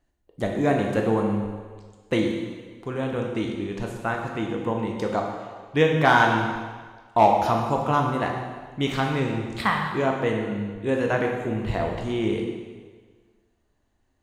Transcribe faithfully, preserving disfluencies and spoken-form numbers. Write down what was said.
อย่างเอื้อเนี่ยจะโดนติผู้เรื่องโดนติหรือทัศนคติหรือปรมเนี่ยเกี่ยวกับเรื่องการออกคำควบกล้ำนี่แหละมีครั้งหนึ่งเอื้อเป็นเอื้อจะได้ไปคุมแถวที่